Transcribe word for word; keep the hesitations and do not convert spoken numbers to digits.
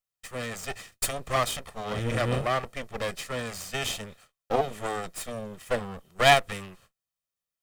transit. Tupac Shakur. Mm-hmm. You have a lot of people that transition over to from rapping